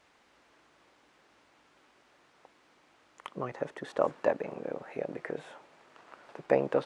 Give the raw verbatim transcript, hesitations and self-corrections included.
Might have to start dabbing though here because the paint doesn't